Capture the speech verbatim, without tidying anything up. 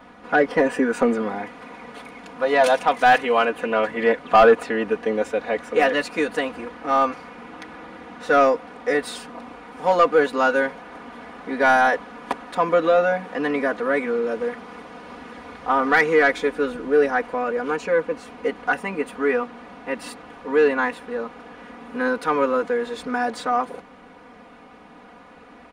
I can't see the sun's in my eye. But yeah, that's how bad he wanted to know. He didn't bother to read the thing that said hex. Yeah, that's cute. Thank you. Um, so it's whole upper is leather. You got tumbled leather, and then you got the regular leather. Um, right here, actually, it feels really high quality. I'm not sure if it's it. I think it's real. It's a really nice feel. And then the tumbled leather is just mad soft.